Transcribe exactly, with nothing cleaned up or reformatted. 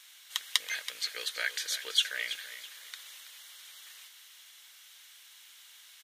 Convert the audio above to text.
What happens? It goes back to split screen.